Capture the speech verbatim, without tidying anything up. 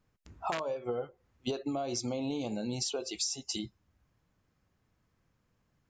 However, Viedma is mainly an administrative city.